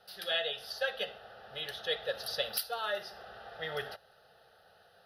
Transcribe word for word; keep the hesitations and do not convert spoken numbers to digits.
To add a second meter stick that's the same size, we would